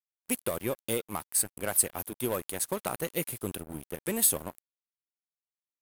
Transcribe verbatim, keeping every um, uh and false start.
Vittorio e Max. Grazie a tutti voi che ascoltate e che contribuite. Ve ne sono